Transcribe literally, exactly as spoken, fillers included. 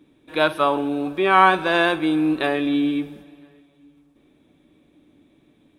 كفروا بعذاب أليم.